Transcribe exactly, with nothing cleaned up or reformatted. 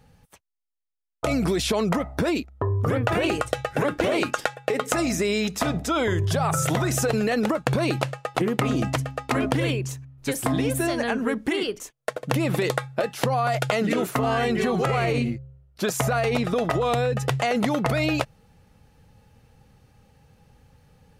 English on repeat. Repeat. Repeat. It's easy to do. Just listen and repeat. Repeat. Repeat. Just listen and repeat. Give it a try and you'll find your way. Just say the word and you'll be